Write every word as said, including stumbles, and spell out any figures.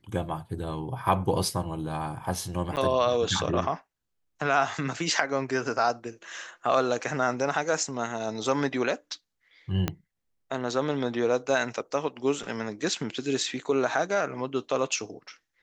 الجامعة كده وحبه أصلا، ولا حاسس إن هو محتاج اه أوي تعديل؟ الصراحة. لا مفيش حاجة ممكن كده تتعدل. هقول لك، احنا عندنا حاجة اسمها نظام مديولات. امم. النظام المديولات ده انت بتاخد جزء من الجسم بتدرس فيه كل حاجة لمدة ثلاث شهور.